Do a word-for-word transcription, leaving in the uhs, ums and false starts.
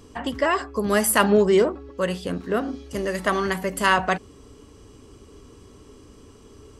como es Zamudio, por ejemplo, siendo que estamos en una fecha particular.